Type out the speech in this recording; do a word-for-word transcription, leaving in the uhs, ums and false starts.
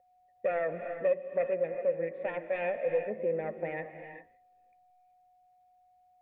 So this represents the root chakra. It is a female plant.